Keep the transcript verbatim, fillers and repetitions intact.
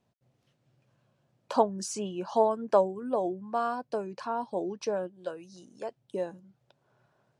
同時看到老媽對她好像女兒一樣